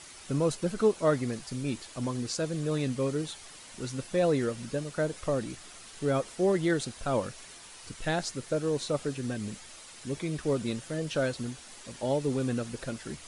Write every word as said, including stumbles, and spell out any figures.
The most difficult argument to meet among the seven million voters was the failure of the Democratic Party, throughout four years of power, to pass the federal suffrage amendment, looking toward the enfranchisement of all the women of the country.